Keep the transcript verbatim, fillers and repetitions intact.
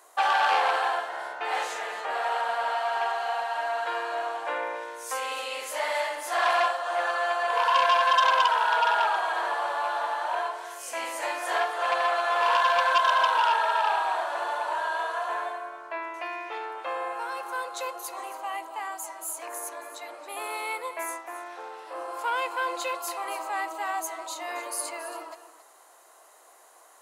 twenty-five thousand six hundred minutes, five hundred twenty-five thousand journeys to